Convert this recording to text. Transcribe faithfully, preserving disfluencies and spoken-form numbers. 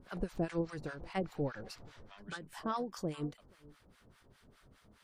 of the Federal Reserve headquarters. Bud Powell claimed